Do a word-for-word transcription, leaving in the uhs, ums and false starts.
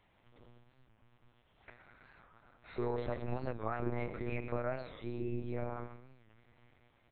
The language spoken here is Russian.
Слушать музыкальные клипы Россия.